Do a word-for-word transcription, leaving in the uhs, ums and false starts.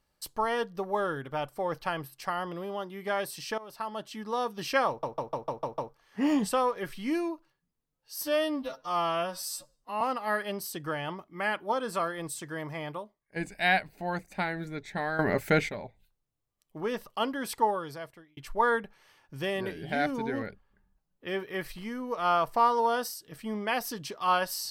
Spread the word about Fourth Time's the Charm, and we want you guys to show us how much you love the show. Oh, oh, oh, oh, oh. So if you send us on our Instagram, Matt, what is our Instagram handle? It's at Fourth Time's the Charm official. With underscores after each word. Then yeah, you, you have to do it. If, if you uh, follow us, if you message us